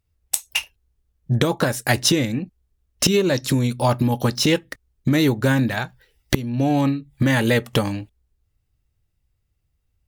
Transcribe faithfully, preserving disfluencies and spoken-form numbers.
Dorcas Acheng tye lacung i ot moko cik me Uganda pi mon me Alep Tong.